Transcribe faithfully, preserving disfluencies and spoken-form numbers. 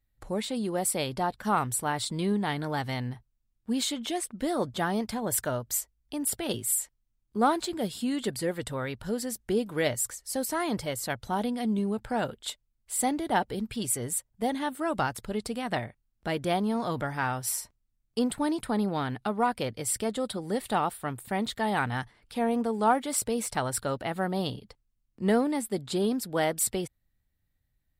PorscheUSA.com slash new 911. We should just build giant telescopes in space. Launching a huge observatory poses big risks, so scientists are plotting a new approach. Send it up in pieces, then have robots put it together. By Daniel Oberhaus. In twenty twenty-one, a rocket is scheduled to lift off from French Guiana, carrying the largest space telescope ever made. Known as the James Webb Space